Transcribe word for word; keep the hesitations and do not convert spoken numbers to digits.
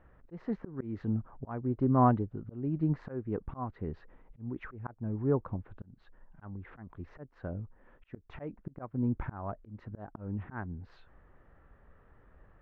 This is the reason why we demanded that the leading Soviet parties, in which we had no real confidence, and we frankly said so, should take the governing power into their own hands.